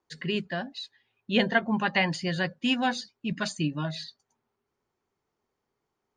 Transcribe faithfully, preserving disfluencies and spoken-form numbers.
escrites i entre competències actives i passives.